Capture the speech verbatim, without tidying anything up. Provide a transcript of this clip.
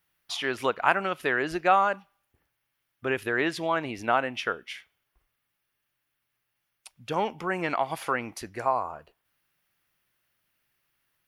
posture is, look, I don't know if there is a God, but if there is one, he's not in church. Don't bring an offering to God